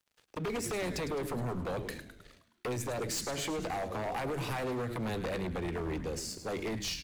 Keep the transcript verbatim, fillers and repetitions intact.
The biggest thing I take away from her book is that, especially with alcohol, I would highly recommend anybody to read this. Like, it's